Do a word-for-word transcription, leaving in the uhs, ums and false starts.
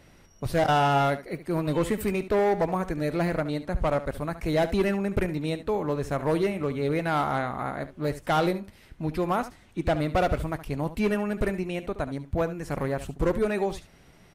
O sea, con Negocio Infinito vamos a tener las herramientas para personas que ya tienen un emprendimiento, lo desarrollen y lo lleven a, a, a lo escalen mucho más, y también para personas que no tienen un emprendimiento también pueden desarrollar su propio negocio